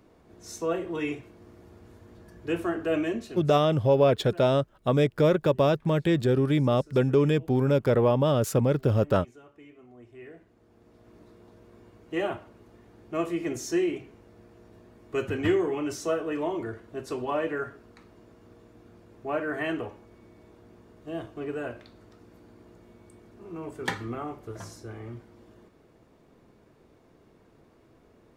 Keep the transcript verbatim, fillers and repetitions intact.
દાન હોવા છતાં અમે કર કપાત માટે જરૂરી માપદંડોને પૂર્ણ કરવામાં અસમર્થ હતા.